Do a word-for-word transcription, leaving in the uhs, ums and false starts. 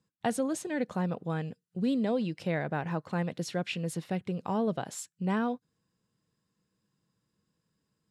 As a listener to Climate One, we know you care about how climate disruption is affecting all of us, now